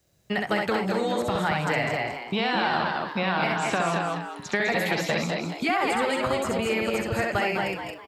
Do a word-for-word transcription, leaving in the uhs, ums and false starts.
like the rules behind it. Yeah, yeah. yeah. So, so it's very interesting. Yeah, it's really cool to be able to put like. like